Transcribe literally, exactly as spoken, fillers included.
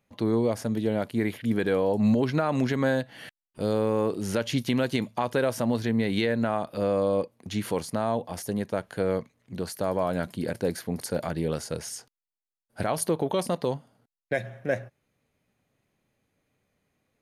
Já jsem viděl nějaký rychlý video. Možná můžeme uh, začít tímhletím. A teda samozřejmě je na uh, GeForce Now a stejně tak uh, dostává nějaký R T X funkce a D L S S. Hrál jsi to? Koukal jsi na to? Ne, ne.